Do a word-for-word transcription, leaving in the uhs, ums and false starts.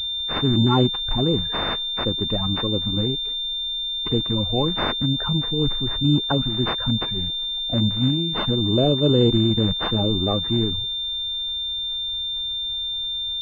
"Sir Knight Pelles," said the damsel of the lake, "take your horse and come forth with me out of this country, and ye shall love a lady that shall love you."